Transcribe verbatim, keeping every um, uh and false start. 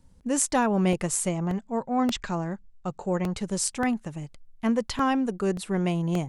This dye will make a salmon or orange color according to the strength of it and the time the goods remain in.